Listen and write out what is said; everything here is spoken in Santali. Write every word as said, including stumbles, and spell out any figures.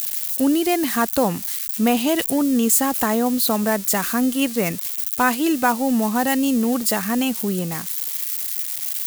ᱩᱱᱤᱨᱮᱱ ᱦᱟᱛᱚᱢ ᱢᱮᱦᱮᱨᱼᱩᱱᱼᱱᱤᱥᱟ ᱛᱟᱭᱚᱢ ᱥᱚᱢᱨᱟᱴ ᱡᱟᱦᱟᱝᱜᱤᱨ ᱨᱮᱱ ᱯᱟᱹᱦᱤᱞ ᱵᱟᱹᱦᱩ ᱢᱚᱦᱟᱨᱟᱱᱤ ᱱᱩᱨ ᱡᱟᱦᱟᱱ ᱮ ᱦᱩᱭ ᱮᱱᱟ ᱾